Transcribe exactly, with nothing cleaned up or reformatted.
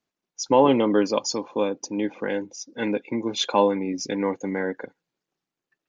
Smaller numbers also fled to New France and the English colonies in North America.